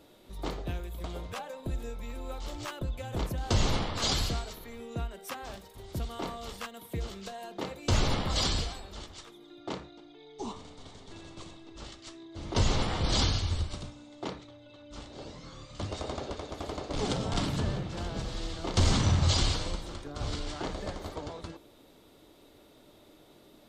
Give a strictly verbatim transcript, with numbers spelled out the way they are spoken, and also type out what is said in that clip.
Everything went better with a view, I could never get attached. I start to feel unattached. Somehow I was then I'm feeling bad, baby.